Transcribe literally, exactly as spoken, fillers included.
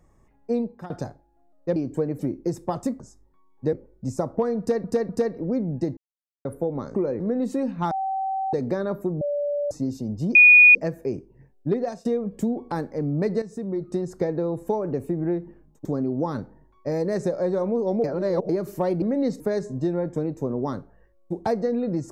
in Qatar. twenty-three is particularly the disappointed with the performance. The ministry has the Ghana Football Association G F A leadership to an emergency meeting scheduled for the February twenty-first, and that's almost almost Friday, Minister first January twenty twenty-one, to urgently discuss